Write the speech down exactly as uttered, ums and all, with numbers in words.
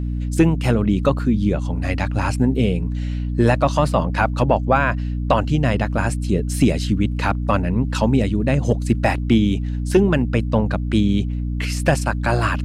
ซึ่งแคโรลีก็คือเหยื่อของนายดักลาสนั่นเองและก็ข้อสองครับเขาบอกว่าตอนที่นายดักลาสเสียชีวิตครับตอนนั้นเขามีอายุได้หกสิบแปดปีซึ่งมันไปตรงกับปีคริสตศักราช